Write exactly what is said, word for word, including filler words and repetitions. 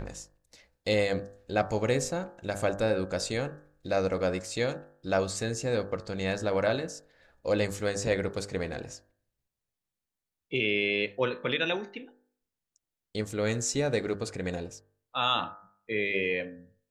Eh, la pobreza, la falta de educación, la drogadicción, la ausencia de oportunidades laborales o la influencia de grupos criminales. Eh, ¿cuál cuál era la última? Influencia de grupos criminales. Ah, eh,